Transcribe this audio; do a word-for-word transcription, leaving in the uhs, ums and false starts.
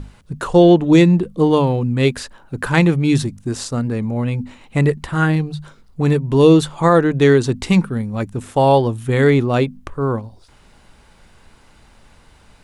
The cold wind alone makes a kind of music this Sunday morning, and at times, when it blows harder, there is a tinkering like the fall of very light pearls.